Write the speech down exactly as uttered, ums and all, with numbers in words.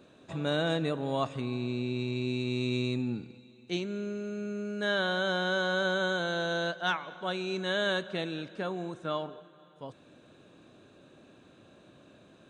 الرحمن الرحيم إنا أعطيناك الكوثر